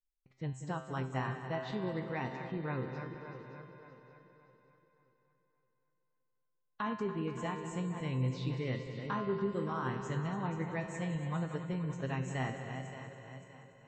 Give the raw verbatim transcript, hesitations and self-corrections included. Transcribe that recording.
and stuff like that, that she will regret, he wrote. I did the exact same thing as she did. I would do the lives and now I regret saying one of the things that I said.